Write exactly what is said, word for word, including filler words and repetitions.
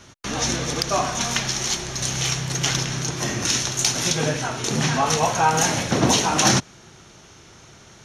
ต่อที่ไปเลยวางล้อกลางนะล้อกลาง